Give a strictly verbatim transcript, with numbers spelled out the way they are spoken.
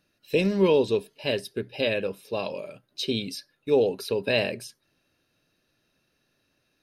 Thin rolls of paste prepared of flour, cheese, yolks of eggs.